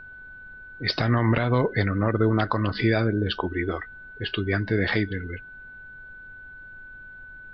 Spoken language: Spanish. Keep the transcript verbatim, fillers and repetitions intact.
Está nombrado en honor de una conocida del descubridor, estudiante de Heidelberg.